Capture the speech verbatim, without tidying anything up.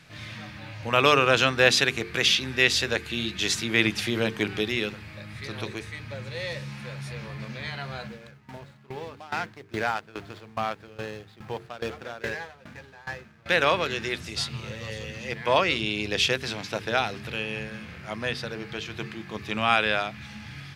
Una loro ragione d'essere che prescindesse da chi gestiva Elite Fever in quel periodo. Eh, tutto qui. Padre, secondo me era mostruoso. Ma anche pirata, tutto sommato, eh, si può fare entrare. Però voglio dirti sì, eh, e poi le scelte sono state altre. A me sarebbe piaciuto più continuare a